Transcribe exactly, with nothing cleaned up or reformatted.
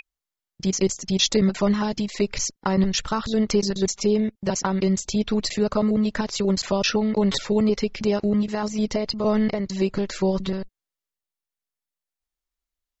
Dies ist die Stimme von Hadifix, einem Sprachsynthesesystem, das am Institut für Kommunikationsforschung und Phonetik der Universität Bonn entwickelt wurde.